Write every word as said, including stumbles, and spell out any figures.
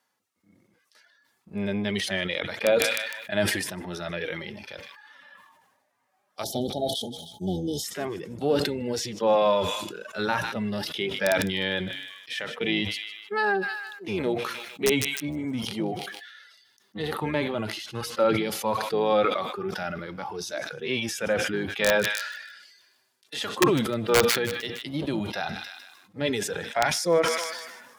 nem is nagyon érdekelt, nem fűztem hozzá nagy reményeket. Aztán utána megnéztem, hogy voltunk moziba, láttam nagy képernyőn, és akkor így, dinok, még mindig jók. És akkor megvan a kis nosztalgia faktor, akkor utána meg behozzák a régi szereplőket, és akkor úgy gondolod, hogy egy, egy idő után megnézel egy párszor,